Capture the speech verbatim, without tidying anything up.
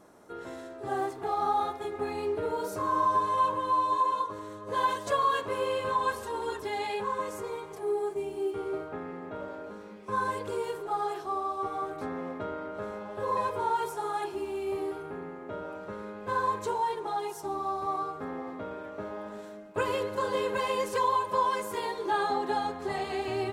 Let nothing bring you sorrow, let joy be yours today. I sing to thee, I give my heart, your voice I hear. Now join my song, gratefully raise your voice in loud acclaim.